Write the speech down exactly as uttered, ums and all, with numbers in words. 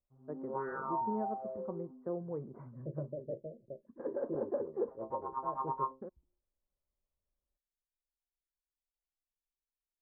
だけど、陸に上がった瞬間めっちゃ重いみたいな。そうですよね。わかる。